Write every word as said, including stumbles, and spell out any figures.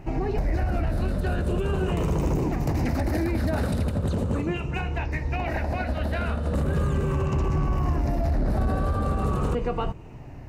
¡Pelado la concha de tu madre! ¡Déjate vista! ¡Primer planta, ascensor, refuerzo ya! ¡Escapa!